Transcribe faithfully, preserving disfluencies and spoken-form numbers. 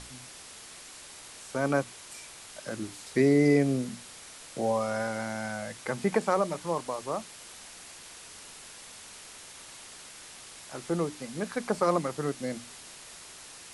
سنة ألفين، وكان في كأس عالم ألفين وأربعة صح؟ ألفين واثنين. مين خد كأس عالم ألفين واثنين؟